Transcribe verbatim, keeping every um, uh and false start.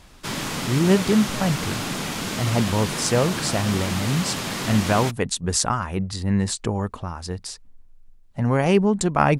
We lived in plenty, and had both silks and linens and velvets besides in the store closets, and were able to buy